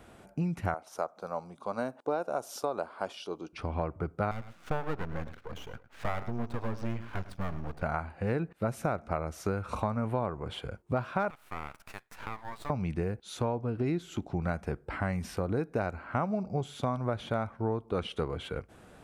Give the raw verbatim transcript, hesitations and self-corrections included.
این طرح ثبت نام میکنه باید از سال هشتاد و چهار به بعد فاقد ملک باشه. فرد متقاضی حتما متأهل و سرپرست خانوار باشه و هر فرد که تقاضا میده سابقه سکونت پنج ساله در همون استان و شهر رو داشته باشه.